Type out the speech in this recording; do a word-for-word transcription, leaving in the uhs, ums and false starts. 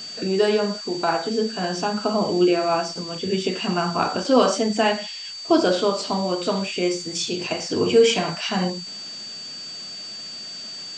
娱乐用途吧，就是可能上课很无聊啊什么，就会去看漫画。可是我现在，或者说从我中学时期开始，我就想看